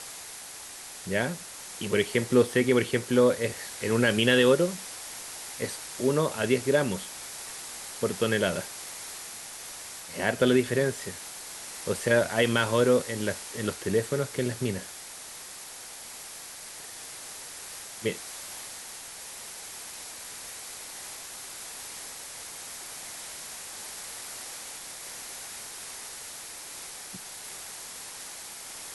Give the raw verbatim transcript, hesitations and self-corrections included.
¿ya? Y por ejemplo, sé que por ejemplo es en una mina de oro es uno a diez gramos por tonelada. Es harta la diferencia. O sea, hay más oro en las, en los teléfonos que en las minas. Bien,